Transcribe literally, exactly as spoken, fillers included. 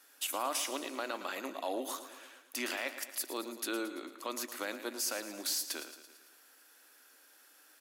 Ich war schon in meiner Meinung auch direkt und äh, konsequent, wenn es sein musste.